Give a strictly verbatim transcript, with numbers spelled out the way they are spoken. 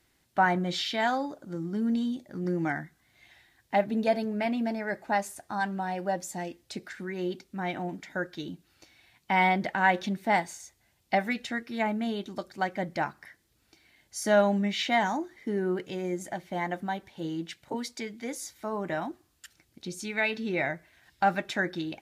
by Michelle the Looney Loomer. I've been getting many, many requests on my website to create my own turkey. And I confess, every turkey I made looked like a duck. So Michelle, who is a fan of my page, posted this photo that you see right here of a turkey.